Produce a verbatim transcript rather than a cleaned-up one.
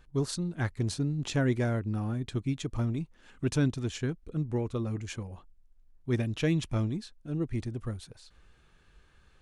Wilson, Atkinson, Cherrygard and I took each a pony, returned to the ship and brought a load ashore. We then changed ponies and repeated the process.